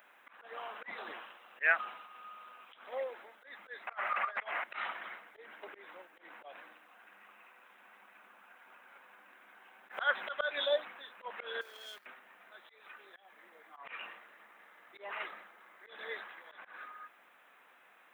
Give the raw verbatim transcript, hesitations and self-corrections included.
They are really. Yeah. So from this distance, they don't seem to be so big, but that's the very latest of the machines we have here now. Yeah.